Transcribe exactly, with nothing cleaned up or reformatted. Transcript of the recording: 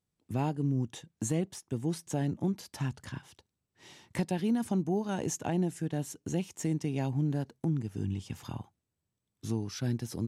Wagemut, Selbstbewusstsein und Tatkraft. Katharina von Bora ist eine für das sechzehnte Jahrhundert ungewöhnliche Frau. So scheint es uns